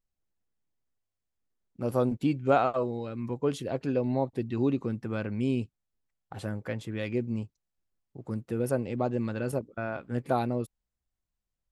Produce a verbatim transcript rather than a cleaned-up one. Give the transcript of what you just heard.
ده تنطيط بقى، وما باكلش الاكل اللي امها بتديهولي، كنت برميه عشان ما كانش بيعجبني. وكنت مثلا ايه بعد المدرسه بقى بنطلع انا